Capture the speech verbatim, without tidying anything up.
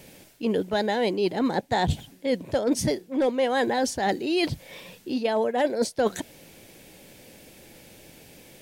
y nos van a venir a matar. Entonces no me van a salir y ahora nos toca